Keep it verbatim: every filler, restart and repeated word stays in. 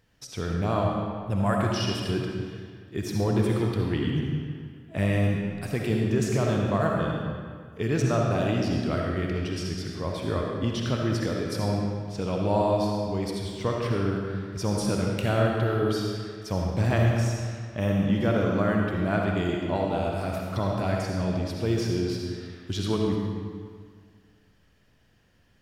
Now, the market shifted. It's more difficult to read. And I think in this kind of environment, it is not that easy to aggregate logistics across Europe. Each country's got its own set of laws, ways to structure, its own set of characters, its own banks, and you gotta learn to navigate all that, have contacts in all these places, which is what we